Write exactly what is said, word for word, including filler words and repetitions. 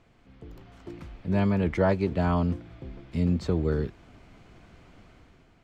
And then I'm going to drag it down into where